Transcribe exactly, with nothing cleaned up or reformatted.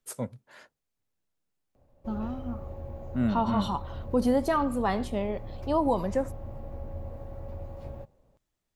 从啊，嗯嗯好好好，我觉得这样子完全是因为我们这